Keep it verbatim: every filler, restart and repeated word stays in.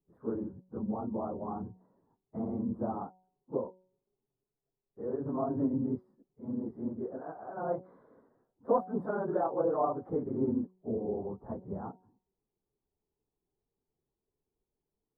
through them one by one. And uh, look, there is a moment in this in this interview, and I, and I tossed and turned about whether I would keep it in or take it out.